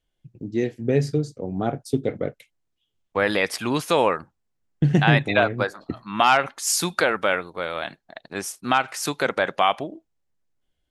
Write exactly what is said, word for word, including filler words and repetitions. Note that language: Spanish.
Jeff Bezos o Mark Zuckerberg. Pues Lex Luthor. Ah, mentira, Bueno, pues Mark Zuckerberg, weón. Es Mark Zuckerberg, papu.